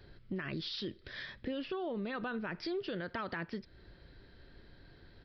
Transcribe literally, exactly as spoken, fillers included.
哪一世。比如说我没有办法精准的到达自己